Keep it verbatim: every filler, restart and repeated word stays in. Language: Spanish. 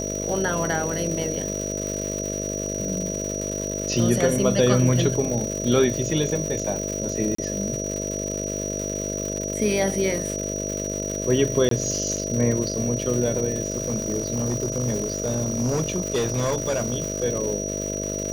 una hora, hora y media. Sí, o yo sea, también sí batallo mucho, como lo difícil es empezar, así dicen, ¿no? Sí, así es. Oye, pues me gustó mucho hablar de esto contigo, es un hábito que me gusta mucho, que es nuevo para mí, pero